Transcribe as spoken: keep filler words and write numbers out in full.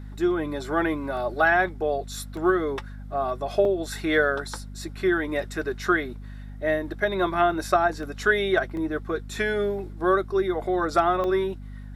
doing is running uh, lag bolts through uh, the holes here, securing it to the tree. And depending upon the size of the tree, I can either put two vertically or horizontally